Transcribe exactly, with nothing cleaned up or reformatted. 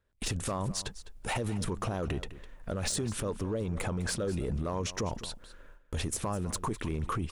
It advanced, the heavens were clouded, and I soon felt the rain coming slowly in large drops, but its violence quickly increased.